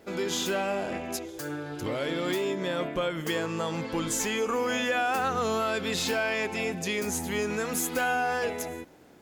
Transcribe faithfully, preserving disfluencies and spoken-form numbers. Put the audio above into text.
Дышать твое имя по венам пульсируя, обещает единственным стать.